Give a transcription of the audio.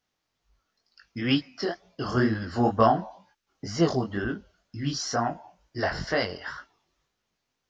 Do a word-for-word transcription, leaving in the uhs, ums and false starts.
huit rue Vauban, zéro deux, huit cents La Fère